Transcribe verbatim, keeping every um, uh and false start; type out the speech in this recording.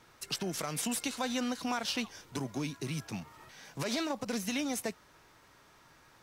что у французских военных маршей другой ритм. Военного подразделения с таким